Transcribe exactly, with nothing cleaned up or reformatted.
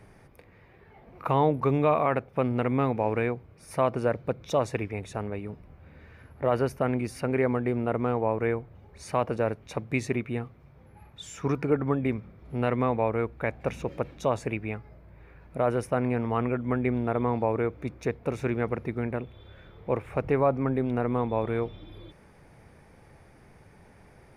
गाँव गंगा आड़त पर नरमे का भाव रहे सात हज़ार पचास रुपये किसान भाइयों। राजस्थान की संग्रिया मंडी में नरमे का भाव रहे सात हज़ार छब्बीस रुपया। सूरतगढ़ मंडी में नरमे का भाव रहे इकहत्तर सौ पचास रुपया। राजस्थान की हनुमानगढ़ मंडी में नरमे का भाव रहे पिचहत्तर सौ रुपया प्रति क्विंटल। और फतेहाबाद मंडी में नरमे का भाव रहे